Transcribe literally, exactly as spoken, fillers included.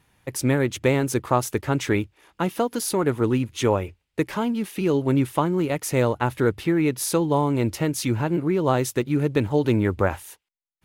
Ex-marriage bans across the country, I felt a sort of relieved joy, the kind you feel when you finally exhale after a period so long and tense you hadn't realized that you had been holding your breath.